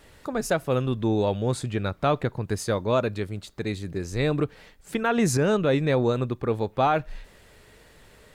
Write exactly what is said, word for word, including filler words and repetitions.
Começar falando do almoço de Natal que aconteceu agora, dia vinte e três de dezembro, finalizando aí, né, o ano do Provopar.